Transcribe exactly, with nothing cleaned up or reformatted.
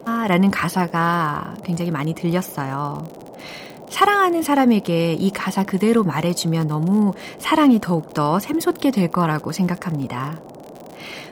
라는 가사가 굉장히 많이 들렸어요. 사랑하는 사람에게 이 가사 그대로 말해주면 너무 사랑이 더욱더 샘솟게 될 거라고 생각합니다.